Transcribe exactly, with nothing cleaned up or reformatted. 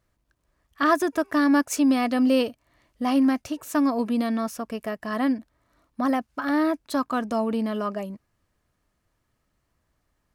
आज त कामाक्षी म्याडमले लाइनमा ठिकसँग उभिन नसकेका कारण मलाई पाँच चक्कर दौडिन लगाइन्।